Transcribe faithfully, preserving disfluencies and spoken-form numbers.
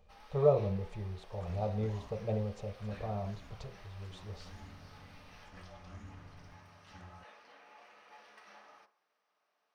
The Roman refused, for he had news that many were taking up arms, but it was useless.